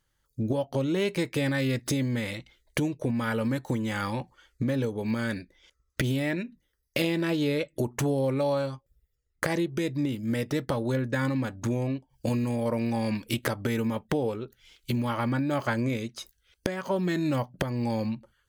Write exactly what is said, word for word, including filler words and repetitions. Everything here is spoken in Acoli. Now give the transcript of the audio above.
Gwoko lee keken aye timme tung kumalo me kunyao me lobo man, pien en aye otwo loyo. Kadi bed ni mete pa wel dano madwong onuro ngom i kabedo mapol i mwaka manok angec, peko me nok pa ngom